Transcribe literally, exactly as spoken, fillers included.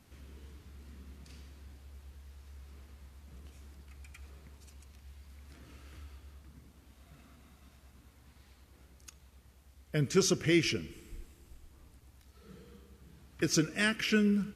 Anticipation. It's an action